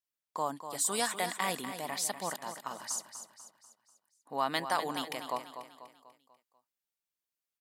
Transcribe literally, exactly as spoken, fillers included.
Koon ja sujahdan äidin perässä portaat alas. Huomenta, unikeko.